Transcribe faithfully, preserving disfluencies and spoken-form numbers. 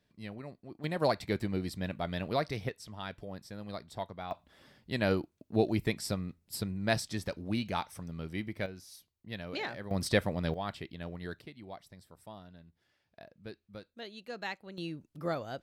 you know, we don't, we never like to go through movies minute by minute. We like to hit some high points, and then we like to talk about, you know, what we think some some messages that we got from the movie, because, you know, yeah. everyone's different when they watch it. You know, when you're a kid, you watch things for fun, and uh, but but but you go back when you grow up.